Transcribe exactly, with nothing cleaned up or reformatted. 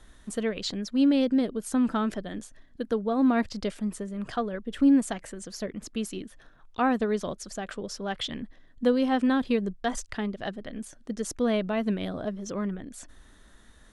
considerations, we may admit with some confidence that the well-marked differences in color between the sexes of certain species are the results of sexual selection, though we have not here the best kind of evidence, the display by the male of his ornaments.